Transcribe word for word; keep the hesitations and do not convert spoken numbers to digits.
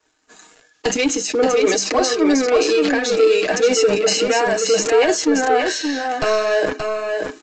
Ответить многими способами, и каждый ответил для себя самостоятельно.